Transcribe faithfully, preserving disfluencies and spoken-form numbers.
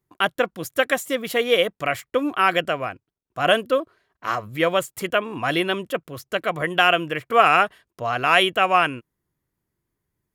अत्र पुस्तकस्य विषये प्रष्टुम् आगतवान्, परन्तु अव्यवस्थितं मलिनं च पुस्तकभण्डारं दृष्ट्वा पलायितवान्।